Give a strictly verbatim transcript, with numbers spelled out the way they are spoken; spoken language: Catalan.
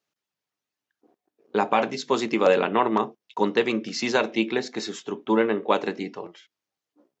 La part dispositiva de la norma conté vint-i-sis articles que s'estructuren en quatre títols.